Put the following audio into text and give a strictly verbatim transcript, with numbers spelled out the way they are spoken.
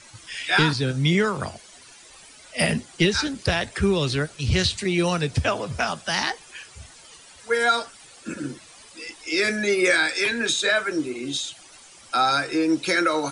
yeah. is a mural. And isn't that cool? Is there any history you want to tell about that? Well, in the uh, in the seventies, uh, in Kent, Ohio,